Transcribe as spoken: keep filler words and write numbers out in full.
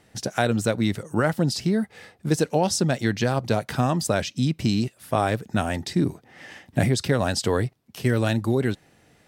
to items that we've referenced here, visit awesomeatyourjob.com slash EP592. Now here's Caroline's story. Caroline Goiter.